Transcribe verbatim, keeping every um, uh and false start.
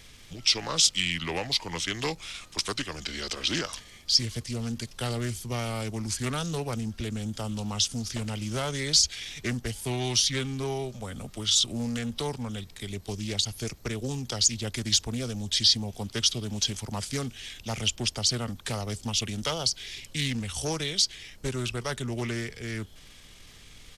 mucho más y lo vamos conociendo pues prácticamente día tras día. Sí, efectivamente, cada vez va evolucionando, van implementando más funcionalidades. Empezó siendo, bueno, pues un entorno en el que le podías hacer preguntas y ya que disponía de muchísimo contexto, de mucha información, las respuestas eran cada vez más orientadas y mejores, pero es verdad que luego le... Eh,